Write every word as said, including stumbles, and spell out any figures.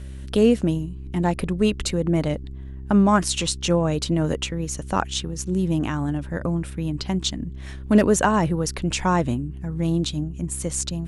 gave me, and I could weep to admit it, a monstrous joy to know that Teresa thought she was leaving Alan of her own free intention, when it was I who was contriving, arranging, insisting,